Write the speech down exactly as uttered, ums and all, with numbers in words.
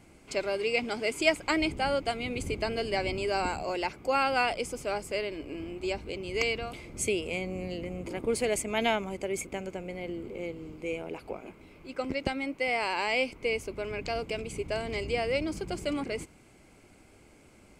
Rodríguez, nos decías, han estado también visitando el de Avenida Olascuaga, ¿eso se va a hacer en días venideros? Sí, en el transcurso de la semana vamos a estar visitando también el, el de Olascuaga. Y concretamente a, a este supermercado que han visitado en el día de hoy, nosotros hemos recibido